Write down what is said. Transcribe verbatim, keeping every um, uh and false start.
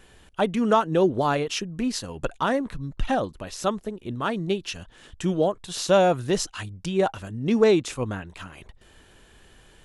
I do not know why it should be so, but I am compelled by something in my nature to want to serve this idea of a new age for mankind.